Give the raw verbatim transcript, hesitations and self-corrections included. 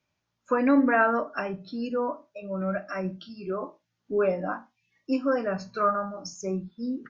Fue nombrado Aikiro en honor a Aikiro Ueda, hijo del astrónomo Seiji